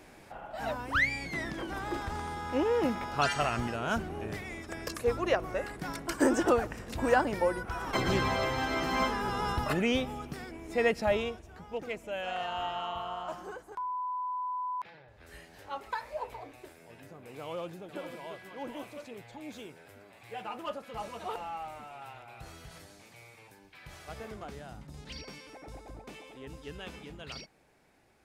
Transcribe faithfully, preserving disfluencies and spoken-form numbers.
음. 다 잘 압니다. 네. 개구리 안 돼? 저 고양이 머리. 우리 세대 차이 극복했어요. 아, 빨리 어디서 내가 어, 어디서 저, 저, 어, 이거 이거 특징 청시. 야 나도 맞췄어 나도 맞췄어. 아, 맞다는 말이야. 옛, 옛날 옛날 남.